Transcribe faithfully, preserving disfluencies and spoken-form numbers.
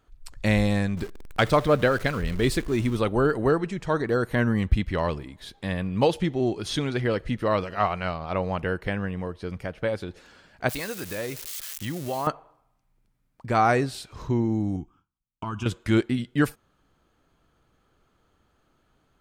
And I talked about Derrick Henry, and basically he was like, where where would you target Derrick Henry in P P R leagues? And most people, as soon as they hear like P P R, they're like, oh, no, I don't want Derrick Henry anymore because he doesn't catch passes. At the end of the day, you want guys who are just good. You're